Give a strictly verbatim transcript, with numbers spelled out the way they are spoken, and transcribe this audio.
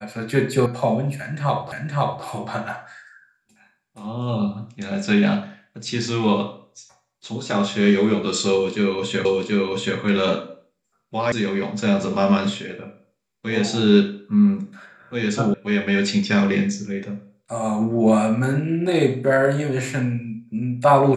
说就就泡温泉差不多，全差不多吧。哦，原来这样。其实我从小学游泳的时候，我就学我就学会了蛙式游泳，这样子慢慢学的。我也哦，是，嗯，我也是我我也没有请教练之类的。呃，我们那边儿因为是嗯大陆